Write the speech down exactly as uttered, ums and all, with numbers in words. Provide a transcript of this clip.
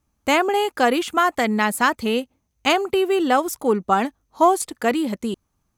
તેમણે કરિશ્મા તન્ના સાથે એમ T V લવ school પણ હોસ્ટ કરી હતી.